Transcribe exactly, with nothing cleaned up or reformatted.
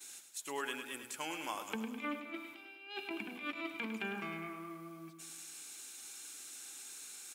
stored in, in tone module.